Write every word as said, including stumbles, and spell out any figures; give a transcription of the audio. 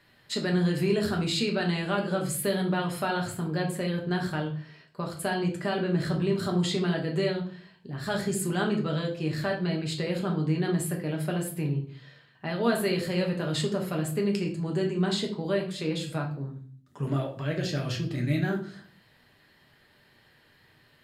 שבין הרביעי לחמישי בה נהרג רב סרן בר פלח, סמג"ד סיירת נחל, כוח צה"ל נתקל במחבלים חמושים על הגדר. לאחר חיסולם מתברר כי אחד מהם משתייך למודיעין המסכל הפלסטיני. האירוע הזה יחייב את הרשות הפלסטינית להתמודד עם מה שקורה כשיש ואקום. כלומר, ברגע שהרשות איננה,